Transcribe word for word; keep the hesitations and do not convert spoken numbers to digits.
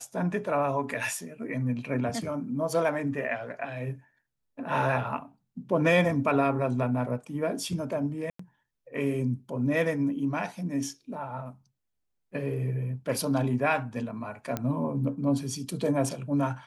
bastante trabajo que hacer en relación, no solamente a, a, a poner en palabras la narrativa, sino también en poner en imágenes la eh, personalidad de la marca, ¿no? No, no sé si tú tengas alguna